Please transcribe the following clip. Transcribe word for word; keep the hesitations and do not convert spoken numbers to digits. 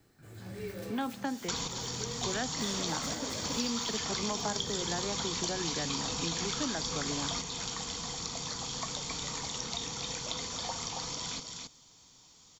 No obstante, Corasmia siempre formó parte del área cultural iraní, incluso en la actualidad.